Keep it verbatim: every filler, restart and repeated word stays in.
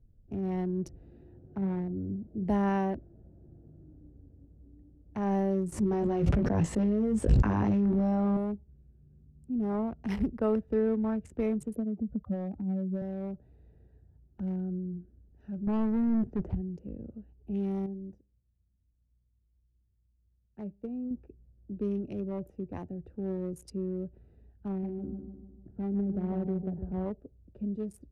And um, that as my life progresses, I will, you know, go through more experiences that are difficult. I will um, have more wounds to tend to. And I think being able to gather tools to um, find modalities that help can just